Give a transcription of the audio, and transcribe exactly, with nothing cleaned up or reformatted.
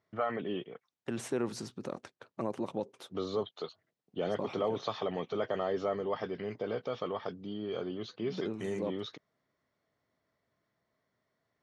بعمل ايه؟ السيرفيسز بتاعتك. انا اتلخبطت. بالظبط. يعني انا كنت صح الاول كده. صح لما قلت لك انا عايز اعمل واحد اتنين تلاته، فالواحد دي ادي يوز كيس، اتنين دي يوز بالظبط.